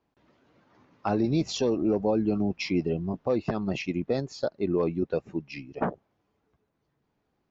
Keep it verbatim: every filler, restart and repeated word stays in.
All'inizio lo vogliono uccidere, ma poi Fiamma ci ripensa e lo aiuta a fuggire.